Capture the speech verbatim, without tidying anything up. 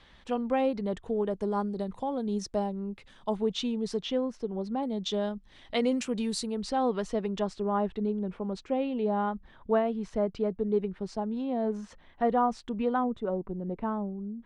John Braden had called at the London and Colonies Bank, of which he, Mister Chilstone, was manager, and introducing himself as having just arrived in England from Australia, where he said he had been living for some years, had asked to be allowed to open an account.